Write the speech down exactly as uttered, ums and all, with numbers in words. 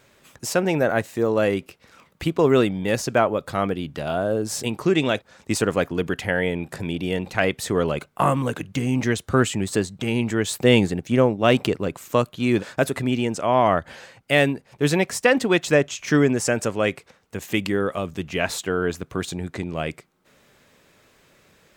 Something that I feel like people really miss about what comedy does, including like these sort of like libertarian comedian types who are like, I'm like a dangerous person who says dangerous things, and if you don't like it, like, fuck you. That's what comedians are. And there's an extent to which that's true in the sense of like the figure of the jester is the person who can like